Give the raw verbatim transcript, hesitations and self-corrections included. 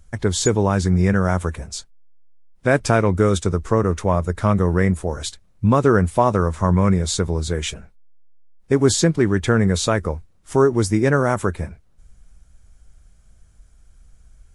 act of civilizing the inner Africans. That title goes to the Proto-Twa of the Congo rainforest, mother and father of harmonious civilization. It was simply returning a cycle, for it was the inner African,